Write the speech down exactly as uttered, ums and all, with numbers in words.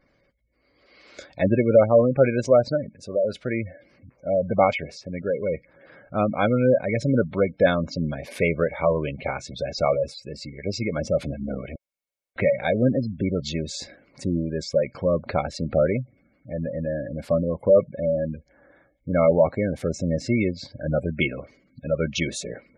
Ended it with our Halloween party this last night, so that was pretty uh, debaucherous in a great way. Um, I'm gonna, I guess I'm gonna break down some of my favorite Halloween costumes I saw this this year, just to get myself in the mood. Okay, I went as Beetlejuice to this like club costume party, and in a in a fun little club, and you know I walk in, and the first thing I see is another Beetle, another juicer,